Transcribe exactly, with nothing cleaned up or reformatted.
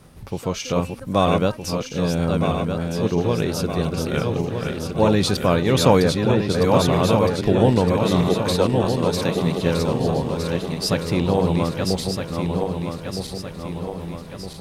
på första varvet eh, och då var racet intresserad och Alicia Sparger och sa ju jag som hade varit på honom i boxen och någon tekniker och sagt till honom att jag måste sagt till honom